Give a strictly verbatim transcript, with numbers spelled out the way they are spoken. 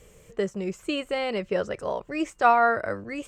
This new season, it feels like a little restart, a reset.